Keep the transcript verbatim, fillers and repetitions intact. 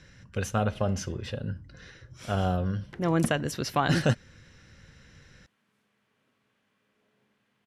but it's not a fun solution. Um, no one said this was fun.